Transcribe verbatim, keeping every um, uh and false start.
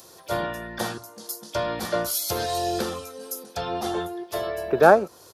G'day.